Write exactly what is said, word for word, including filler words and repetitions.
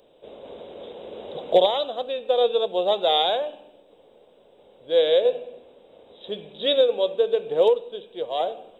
কোরআন হাদিস দ্বারা যেটা বোঝা যায় যে সিজ্জিনের মধ্যে যে ঢেউর সৃষ্টি হয়